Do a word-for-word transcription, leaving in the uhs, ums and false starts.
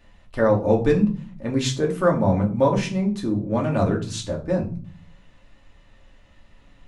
Carol opened, and we stood for a moment, motioning to one another to step in.